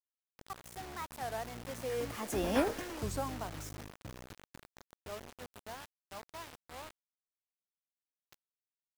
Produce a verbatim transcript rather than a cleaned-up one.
탑승마차라는 뜻을 가진 구성 방식. 연주가 영화에서